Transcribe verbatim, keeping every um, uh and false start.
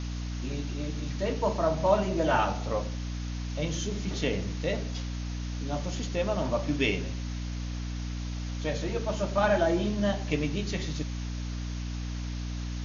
il, il, il tempo fra un polling e l'altro è insufficiente, il nostro sistema non va più bene. Cioè se io posso fare la in che mi dice se c'è